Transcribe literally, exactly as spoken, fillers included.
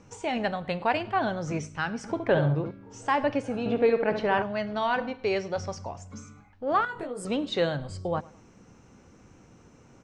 Se você ainda não tem quarenta anos e está me escutando, saiba que esse vídeo veio para tirar um enorme peso das suas costas. Lá pelos vinte anos ou até